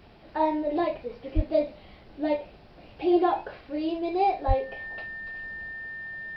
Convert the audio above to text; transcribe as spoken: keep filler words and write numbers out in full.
um like this because there's like peanut cream in it, like